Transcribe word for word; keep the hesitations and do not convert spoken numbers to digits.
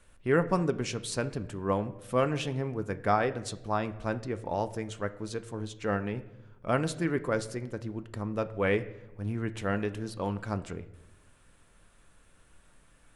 Hereupon the bishop sent him to Rome, furnishing him with a guide and supplying plenty of all things requisite for his journey, earnestly requesting that he would come that way when he returned into his own country.